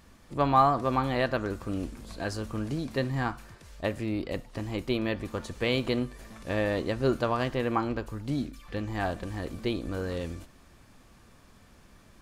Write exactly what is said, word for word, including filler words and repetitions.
hvor meget, hvor mange af jer der vil kunne, altså kunne lide den her, at vi, at den her idé med at vi går tilbage igen. Uh, jeg ved, der var rigtig, rigtig mange der kunne lide den her, den her idé med, uh,